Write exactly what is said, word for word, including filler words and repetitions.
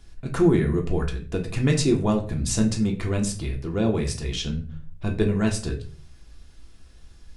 A courier reported that the Committee of Welcome sent to meet Kerensky at the railway station had been arrested.